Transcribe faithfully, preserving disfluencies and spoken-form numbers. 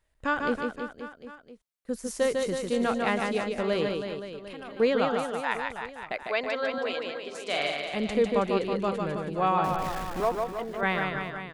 Partly because the searchers do not as yet believe, cannot realise the fact that Gwendolyn Wynne is dead and her body at the bottom of the Wye, robbed and drowned.